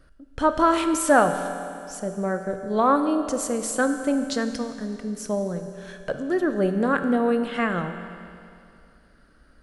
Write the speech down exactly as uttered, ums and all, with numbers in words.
Papa himself, said Margaret, longing to say something gentle and consoling, but literally not knowing how.